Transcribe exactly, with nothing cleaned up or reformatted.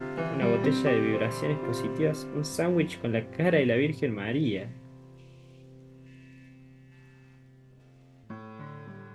Una botella de vibraciones positivas, un sándwich con la cara de la Virgen María.